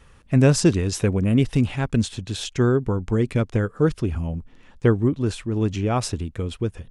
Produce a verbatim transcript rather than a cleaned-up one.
And thus it is that when anything happens to disturb or break up their earthly home, their rootless religiosity goes with it.